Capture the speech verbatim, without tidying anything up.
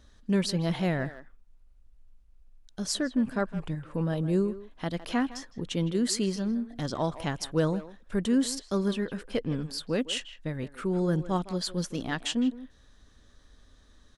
Nursing a hare. A certain carpenter whom I knew had a cat which in due season, as all cats will, produced a litter of kittens, which, very cruel and thoughtless was the action,